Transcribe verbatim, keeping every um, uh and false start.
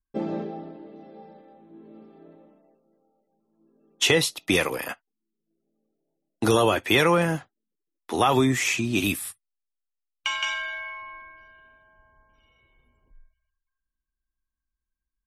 Часть первая. Глава первая. Плавающий риф.